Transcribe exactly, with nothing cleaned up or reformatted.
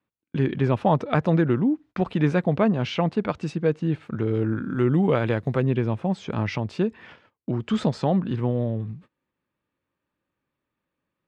Les les enfants att attendaient le loup pour qu'il les accompagne à un chantier participatif. Le le loup allait accompagner les enfants sur un chantier où tous ensemble, ils vont